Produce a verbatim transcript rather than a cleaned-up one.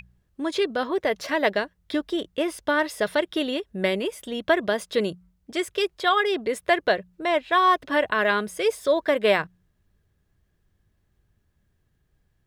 मुझे बहुत अच्छा लगा क्योंकि इस बार सफर के लिए मैंने स्लीपर बस चुनी, जिसके चौड़े बिस्तर पर मैं रात भर आराम से सो कर गया।